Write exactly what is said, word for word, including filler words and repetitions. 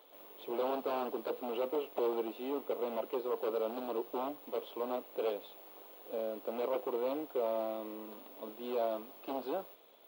Si voleu entrar en contacte amb nosaltres, us podeu dirigir al carrer Marquès del Quadrat número u, Barcelona tres. Eh, també recordem que el dia quinze